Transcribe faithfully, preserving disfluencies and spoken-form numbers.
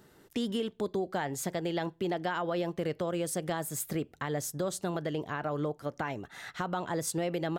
Tigil putukan sa kanilang pinag-aawayang teritoryo sa Gaza Strip alas dos ng madaling araw local time, habang alas nuwebe naman